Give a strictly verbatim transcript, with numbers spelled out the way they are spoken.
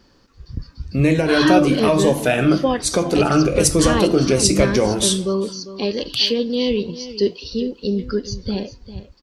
Nella realtà di House of M, Scott Lang è sposato con Jessica Jones.